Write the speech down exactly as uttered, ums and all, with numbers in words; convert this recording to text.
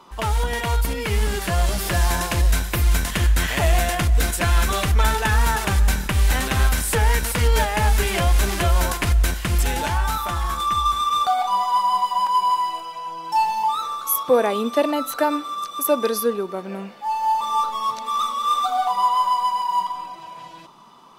All it all to you, 'cause I had the time of my life, and I've searched through every open door till I found. Spora internetska za brzo ljubavnu.